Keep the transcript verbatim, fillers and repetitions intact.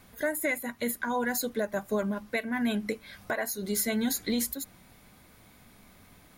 francesa es ahora su plataforma permanente para sus diseños listos.